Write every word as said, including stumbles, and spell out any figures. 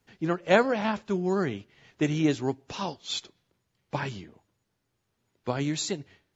You don't ever have to worry that He is repulsed by you, by your sin.